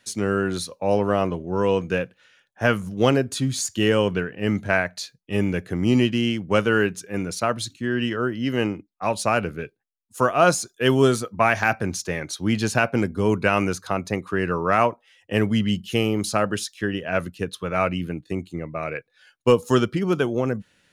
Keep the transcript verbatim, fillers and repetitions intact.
listeners all around the world that have wanted to scale their impact in the community, whether it's in the cybersecurity or even outside of it. For us, it was by happenstance. We just happened to go down this content creator route and we became cybersecurity advocates without even thinking about it. But for the people that want to